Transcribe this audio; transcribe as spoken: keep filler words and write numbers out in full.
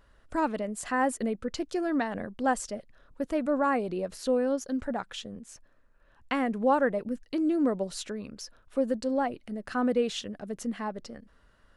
Providence has in a particular manner blessed it with a variety of soils and productions, and watered it with innumerable streams for the delight and accommodation of its inhabitants.